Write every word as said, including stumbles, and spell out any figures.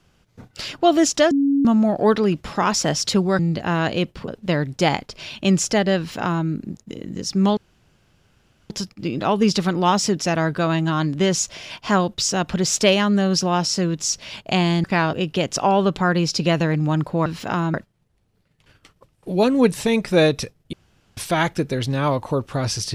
Well, this does a more orderly process to work uh, it, their debt instead of um, this multi all these different lawsuits that are going on. This helps uh, put a stay on those lawsuits, and it gets all the parties together in one court. Um, One would think that the fact that there's now a court process to